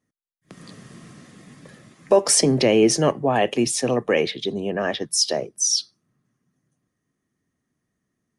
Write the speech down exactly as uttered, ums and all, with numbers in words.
Boxing Day is not widely celebrated in the United States.